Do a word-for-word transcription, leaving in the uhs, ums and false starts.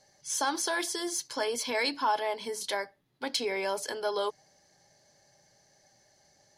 Some sources place Harry Potter and his Dark Materials in the low